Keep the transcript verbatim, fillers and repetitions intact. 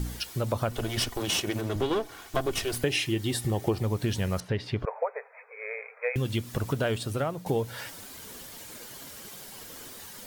набагато раніше, коли ще війни не було. Мабуть, через те, що я дійсно кожного тижня на сесії проходять, і я іноді прокидаюся зранку,